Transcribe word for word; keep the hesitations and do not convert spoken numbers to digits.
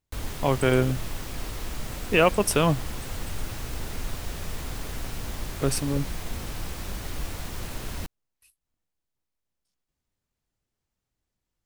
Ok. Yeah, pode ser, mano. Vai ser bom.